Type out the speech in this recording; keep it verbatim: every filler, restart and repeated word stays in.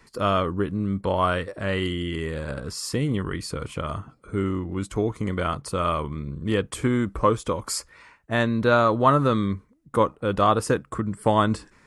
uh, written by a uh, senior researcher who was talking about um, yeah two postdocs, and uh, one of them got a data set, couldn't find